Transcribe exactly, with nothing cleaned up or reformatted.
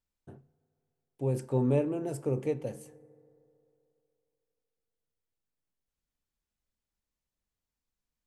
Pues comerme unas croquetas.